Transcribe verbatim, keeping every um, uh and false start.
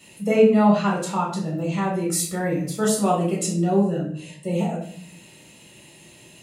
They know how to talk to them. They have the experience. First of all, they get to know them. They have